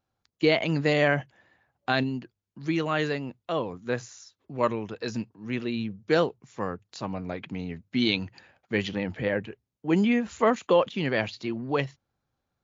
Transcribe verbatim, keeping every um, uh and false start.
getting there and realizing, oh, this world isn't really built for someone like me being visually impaired. When you first got to university with